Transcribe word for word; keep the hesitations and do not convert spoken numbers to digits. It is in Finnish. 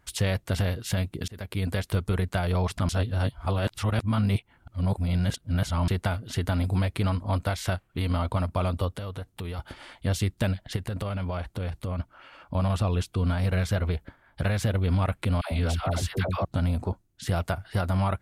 se, että se, se, sitä kiinteistöä pyritään joustamaan ja hallesuudemman, niin ne, ne saa sitä, sitä niin kuin mekin on, on tässä viime aikoina paljon toteutettu. Ja, ja sitten, sitten toinen vaihtoehto on, on osallistua näihin reservi, reservimarkkinoihin ja saada sitä kautta niin kuin sieltä, sieltä mark-